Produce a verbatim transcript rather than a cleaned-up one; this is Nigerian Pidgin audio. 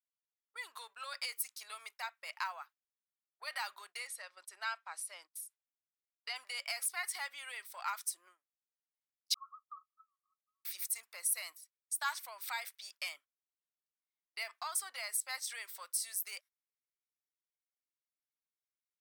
Wind go blow eighty kilometers per hour. Weather go dey seventy-nine percent. Dem dey expect heavy rain for afternoon. fifteen percent start from five p m Dem also dey expect rain for Tuesday.